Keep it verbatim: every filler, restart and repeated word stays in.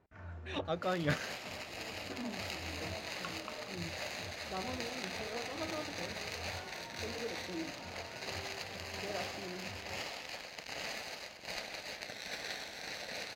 あかんやん。